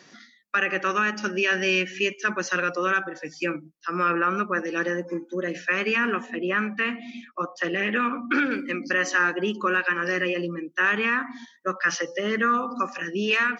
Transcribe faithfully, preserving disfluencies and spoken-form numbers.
para que todos estos días de fiesta pues salga todo a la perfección. Estamos hablando pues del área de cultura y ferias, los feriantes, hosteleros, empresas agrícolas, ganaderas y alimentarias, los caseteros, cofradías,